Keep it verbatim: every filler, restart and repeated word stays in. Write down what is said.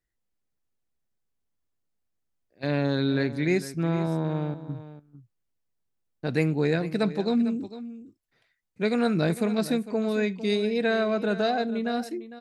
El Eclipse no, no tengo idea, aunque tampoco, creo que no han dado información como de qué era, va a tratar, ni nada así.